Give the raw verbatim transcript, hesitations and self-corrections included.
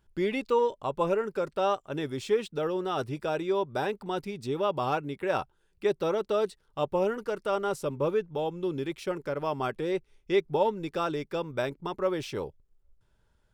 પીડિતો, અપહરણકર્તા અને વિશેષ દળોના અધિકારીઓ બેંકમાંથી જેવા બહાર નીકળ્યા કે તરત જ અપહરણકર્તાના સંભવિત બોમ્બનું નિરીક્ષણ કરવા માટે એક બોમ્બ નિકાલ એકમ બેંકમાં પ્રવેશ્યો.